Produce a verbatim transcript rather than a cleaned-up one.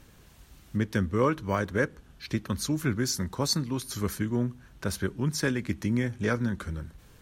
Mit dem World Wide Web steht uns so viel Wissen kostenlos zur Verfügung, dass wir unzählige Dinge lernen können.